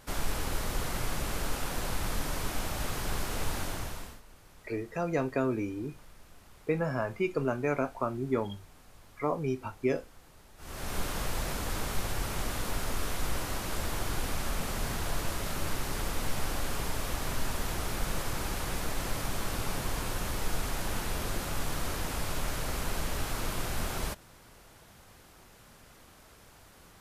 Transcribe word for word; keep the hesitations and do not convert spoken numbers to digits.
หรือข้าวยำเกาหลีเป็นอาหารที่กำลังได้รับความนิยมเพราะมีผักเยอะ